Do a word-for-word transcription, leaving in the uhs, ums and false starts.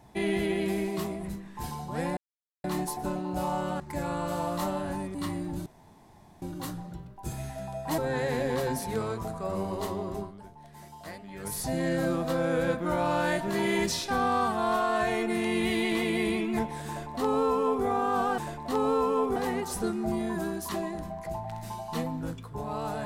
Where is the Lord God you? Where's your gold and your silver brightly shining? Who writes, who writes the music in the choir?